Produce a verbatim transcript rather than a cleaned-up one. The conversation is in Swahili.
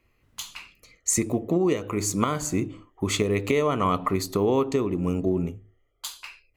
Sikukuu ya Krismasi husherekewa na Wakristo wote ulimwenguni.